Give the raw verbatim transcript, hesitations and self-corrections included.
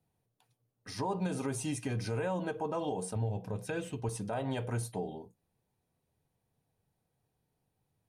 Жодне з російських джерел не подало самого процесу посідання престолу.